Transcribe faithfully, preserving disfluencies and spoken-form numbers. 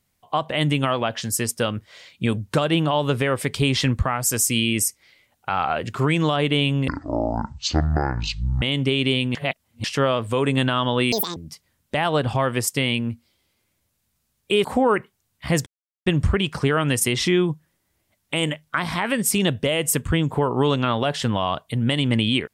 upending our election system, you know, gutting all the verification processes, uh, green lighting, sometimes mandating extra voting anomalies, and ballot harvesting. The court has been pretty clear on this issue, and I haven't seen a bad Supreme Court ruling on election law in many, many years.